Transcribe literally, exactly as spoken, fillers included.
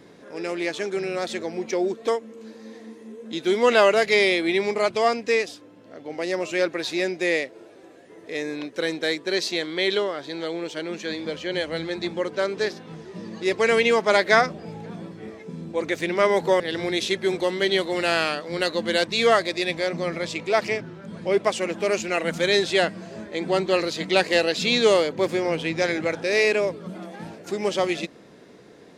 Una obligación que uno hace con mucho gusto. Y tuvimos, la verdad que vinimos un rato antes, acompañamos hoy al presidente en treinta y tres y en Melo, haciendo algunos anuncios de inversiones realmente importantes. Y después nos vinimos para acá, porque firmamos con el municipio un convenio con una, una cooperativa que tiene que ver con el reciclaje. Hoy Paso de los Toros es una referencia en cuanto al reciclaje de residuos, después fuimos a visitar el vertedero, fuimos a visitar